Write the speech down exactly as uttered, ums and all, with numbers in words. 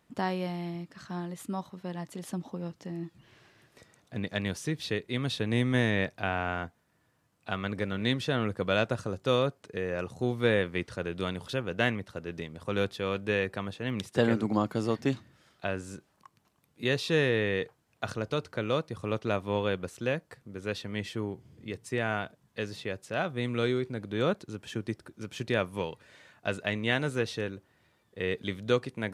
מתי ככה לסמוך ולהציל סמכויות. אני, אני אוסיף שעם השנים המנגנונים שלנו לקבלת החלטות הלכו והתחדדו, אני חושב, עדיין מתחדדים. יכול להיות שעוד כמה שנים נסתכל... תן לי דוגמה כזאת. אז יש החלטות קלות יכולות לעבור בסלק, בזה שמישהו יציע איזושהי הצעה, ואם לא יהיו התנגדויות, זה פשוט, זה פשוט יעבור. אז העניין הזה של לבדוק התנג...